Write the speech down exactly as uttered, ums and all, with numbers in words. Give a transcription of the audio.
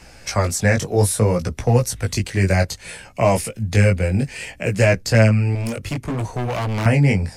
Transnet, also the ports, particularly that of Durban, that um, people who are mining